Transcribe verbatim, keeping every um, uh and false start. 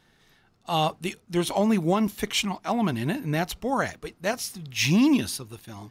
Uh, the, there's only one fictional element in it, and that's Borat. But that's the genius of the film,